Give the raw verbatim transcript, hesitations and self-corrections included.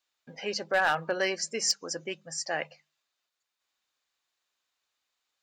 Peter Brown believes this was a big mistake.